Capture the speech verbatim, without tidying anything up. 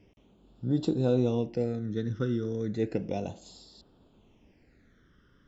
Richard Harry Holttum, Jennifer Yeo, Jacob Ballas